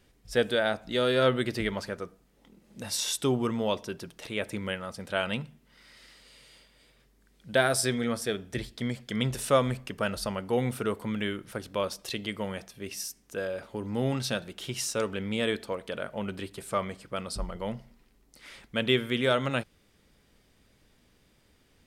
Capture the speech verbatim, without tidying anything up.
Så att du äter, jag, jag brukar tycka att man ska äta en stor måltid typ tre timmar innan sin träning. Där så vill man säga att dricka mycket, men inte för mycket på en och samma gång, för då kommer du faktiskt bara trigga igång ett visst eh, hormon så att vi kissar och blir mer uttorkade om du dricker för mycket på en och samma gång. Men det vi vill göra med den här